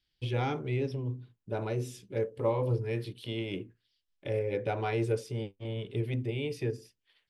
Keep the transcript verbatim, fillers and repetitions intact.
já mesmo dá mais eh, provas, né, de que eh, dá mais assim evidências